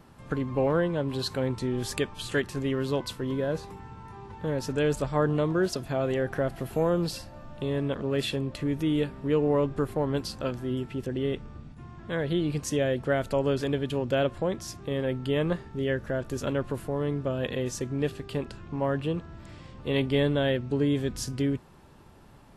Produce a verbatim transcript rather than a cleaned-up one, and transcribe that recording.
pretty boring. I'm just going to skip straight to the results for you guys. Alright, so there's the hard numbers of how the aircraft performs in relation to the real-world performance of the P thirty-eight. Alright, here you can see I graphed all those individual data points, and again, the aircraft is underperforming by a significant margin. And again, I believe it's due